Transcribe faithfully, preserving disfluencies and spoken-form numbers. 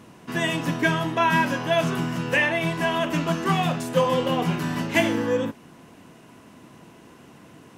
Things that come by the dozen, that ain't nothing but drugstore loving. Hey, little